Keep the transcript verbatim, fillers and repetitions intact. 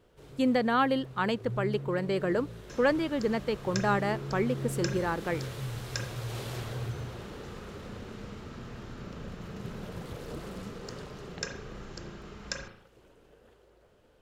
இந்த நாளில் அனைத்து பள்ளிக் குழந்தைகளும் குழந்தைகள் தினத்தைக் கொண்டாட பள்ளிக்கு செல்கிறார்கள்.